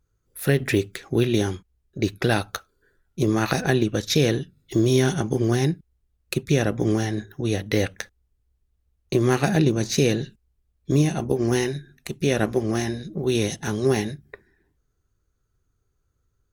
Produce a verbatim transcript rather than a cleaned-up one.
Frederick William de Klerk i mwaka alip acel mia abongwen ki pyerabongwen wi adek. I mwaka alip acel mia abongwen ki pyerabongwen wiye angwen,